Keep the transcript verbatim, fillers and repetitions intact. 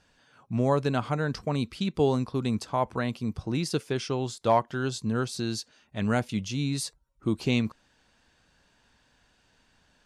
More than one hundred twenty people, including top-ranking police officials, doctors, nurses, and refugees who came